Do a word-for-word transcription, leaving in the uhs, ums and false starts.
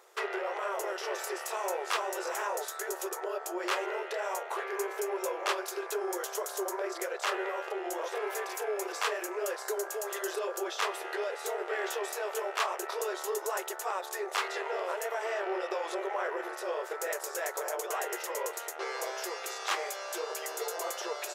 Creeping on my own, trust his tall, tall as a house. Built for the mud, boy, ain't no doubt. Creeping in four low, mud to the doors. Truck so amazing, gotta turn it on four. seven fifty-four with a set of nuts. Going four years up, boy, show some guts. Don't embarrass yourself, don't pop the clutch. Look like your pops didn't teach enough. I never had one of those, Uncle Mike ripping tough. And that's exactly how we like the truck. My truck is jacked up, you know my truck is